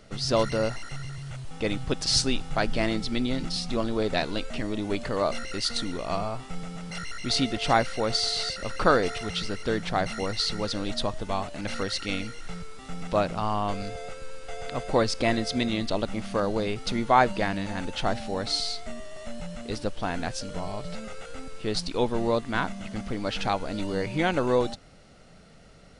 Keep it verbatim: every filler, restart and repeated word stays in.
Zelda getting put to sleep by Ganon's minions. The only way that Link can really wake her up is to uh, receive the Triforce of Courage, which is the third Triforce. It wasn't really talked about in the first game, but um, of course Ganon's minions are looking for a way to revive Ganon, and the Triforce is the plan that's involved. Here's the overworld map. You can pretty much travel anywhere. Here on the road